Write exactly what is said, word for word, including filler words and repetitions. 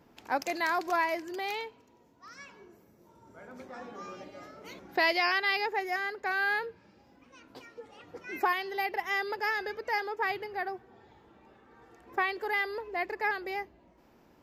Okay, now boys में फैजान आएगा। फैजान काम फाइंड द लेटर एम। कहाँ पे पता है? एम फाइंड करो, फाइंड करो एम लेटर कहाँ पे है।